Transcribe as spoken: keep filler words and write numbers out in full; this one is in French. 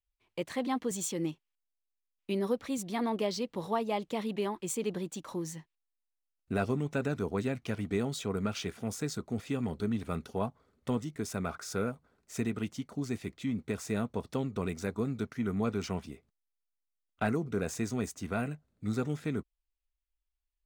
est très bien positionnée. Une reprise bien engagée pour Royal Caribbean et Celebrity Cruises. La remontada de Royal Caribbean sur le marché français se confirme en deux mille vingt-trois, tandis que sa marque sœur, Celebrity Cruises effectue une percée importante dans l'Hexagone depuis le mois de janvier. À l'aube de la saison estivale, nous avons fait le